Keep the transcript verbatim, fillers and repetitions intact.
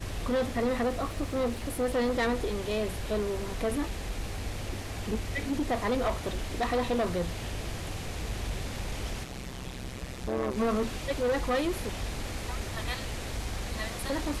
كل ما تتعلمي حاجات اكتر كل ما بتحسي مثلا ان انت عملتي انجاز حلو وهكذا، بتحسي ان انت تتعلمي اكتر، ده حاجه حلوه بجد. ولما بتذاكري ده كويس